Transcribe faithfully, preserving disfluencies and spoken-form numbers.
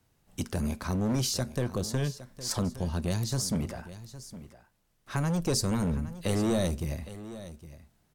이 땅에 가뭄이 시작될 것을 선포하게 하셨습니다. 하나님께서는 엘리야에게